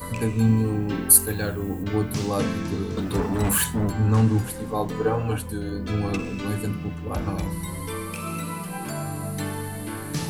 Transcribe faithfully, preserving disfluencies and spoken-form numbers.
um se calhar, o, o outro lado do, do, do, não do festival de verão, mas de, de, uma, de um evento popular, não é?